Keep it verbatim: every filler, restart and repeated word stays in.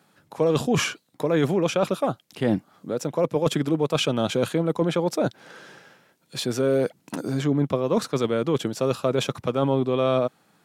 כל הרכוש, כל היבוא לא שייך לך. כן. בעצם כל הפירות שגדלו באותה שנה שייכים לכל מי שרוצה. שזה איזשהו מין פרדוקס כזה ביהדות, שמצד אחד יש הקפדה מאוד גדולה